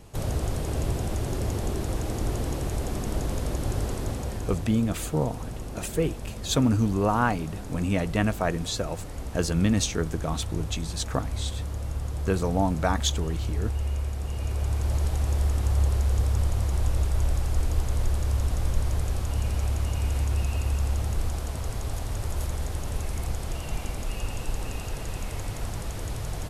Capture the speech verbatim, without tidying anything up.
of being a fraud, a fake, someone who lied when he identified himself as a minister of the gospel of Jesus Christ. There's a long backstory here.